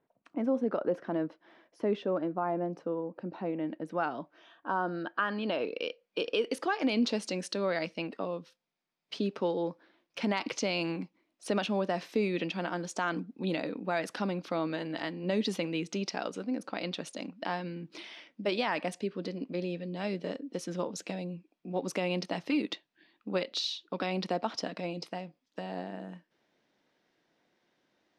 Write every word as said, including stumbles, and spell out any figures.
it's also got this kind of social, environmental component as well. Um, and, you know, it, it, it's quite an interesting story, I think, of people connecting so much more with their food and trying to understand, you know, where it's coming from and, and noticing these details. I think it's quite interesting. Um, but yeah, I guess people didn't really even know that this is what was going, what was going into their food, which, or going into their butter, going into their, their,